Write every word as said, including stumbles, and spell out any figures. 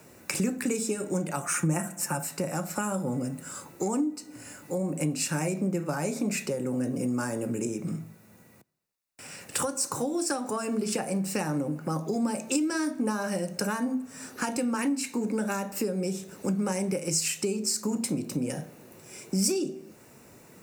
glückliche und auch schmerzhafte Erfahrungen und um entscheidende Weichenstellungen in meinem Leben. Trotz großer räumlicher Entfernung war Oma immer nahe dran, hatte manch guten Rat für mich und meinte es stets gut mit mir. Sie